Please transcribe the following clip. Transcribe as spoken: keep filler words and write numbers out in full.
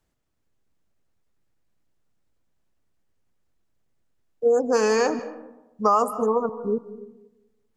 Uhum. Nossa, eu amo.